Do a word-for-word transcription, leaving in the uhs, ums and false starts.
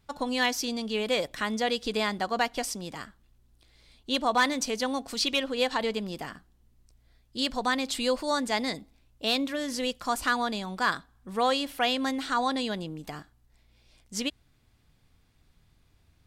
공유할 수 있는 기회를 간절히 기대한다고 밝혔습니다. 이 법안은 제정 후 구십 일 후에 발효됩니다. 이 법안의 주요 후원자는 앤드루 즈위커 상원의원과 로이 프레이먼 하원의원입니다.